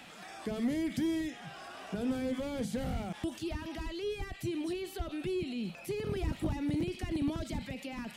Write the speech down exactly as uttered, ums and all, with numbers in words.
Kamiti na Naivasha. Ukiangalia timu hizo mbili, timu ya kuaminika ni moja peke yake.